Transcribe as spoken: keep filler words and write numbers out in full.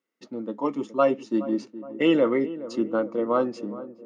nende kodus Leipzigis. Eile võitsid nad revanši.